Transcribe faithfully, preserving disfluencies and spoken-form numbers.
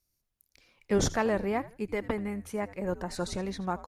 Euskal Herriak independentziak edota sozialismoak